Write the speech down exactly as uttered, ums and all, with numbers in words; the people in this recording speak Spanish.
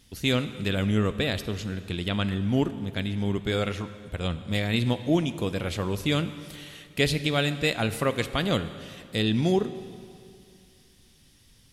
de la Unión Europea. Esto es lo que le llaman el M U R, Mecanismo Europeo de Resol- perdón, Mecanismo Único de Resolución, que es equivalente al F R O C español. El M U R